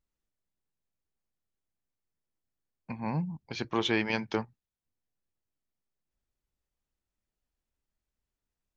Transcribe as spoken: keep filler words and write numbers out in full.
Ujú, ese procedimiento.